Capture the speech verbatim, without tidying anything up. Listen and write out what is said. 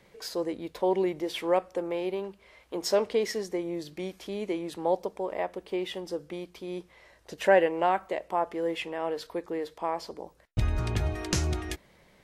so that you totally disrupt the mating. In some cases they use B T, they use multiple applications of B T to try to knock that population out as quickly as possible.